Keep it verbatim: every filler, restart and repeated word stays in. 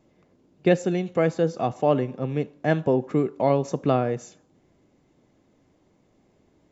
gasoline prices are falling amid ample crude oil supplies